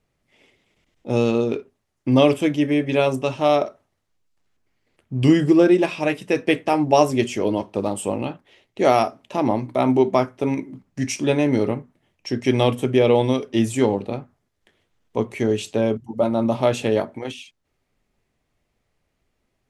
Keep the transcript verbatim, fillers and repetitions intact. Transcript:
Ee, Naruto gibi biraz daha duygularıyla hareket etmekten vazgeçiyor o noktadan sonra. Diyor "Aa, tamam ben bu baktım güçlenemiyorum. Çünkü Naruto bir ara onu eziyor orada. Bakıyor işte bu benden daha şey yapmış.